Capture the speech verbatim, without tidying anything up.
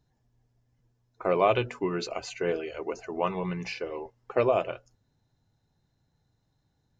Carlotta tours Australia with her one-woman show, Carlotta!